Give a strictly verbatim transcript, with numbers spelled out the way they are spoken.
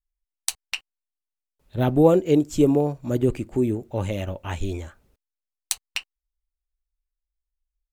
Rabuon en chiemo ma Jo-Kikuyu ohero ahinya.